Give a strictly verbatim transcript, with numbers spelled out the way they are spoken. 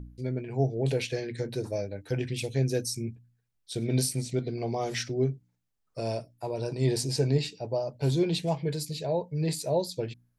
wenn man den hoch runterstellen könnte, weil dann könnte ich mich auch hinsetzen, zumindest mit einem normalen Stuhl. Äh, aber dann, nee, das ist er nicht. Aber persönlich macht mir das nicht au nichts aus, weil ich